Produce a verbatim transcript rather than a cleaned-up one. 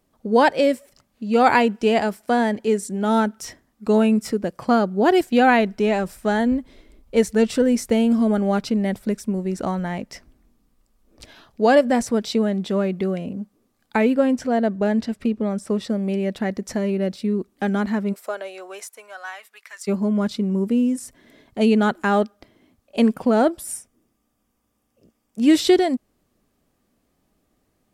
What if your idea of fun is not going to the club? What if your idea of fun is literally staying home and watching Netflix movies all night? What if that's what you enjoy doing? Are you going to let a bunch of people on social media try to tell you that you are not having fun or you're wasting your life because you're home watching movies and you're not out in clubs? You shouldn't.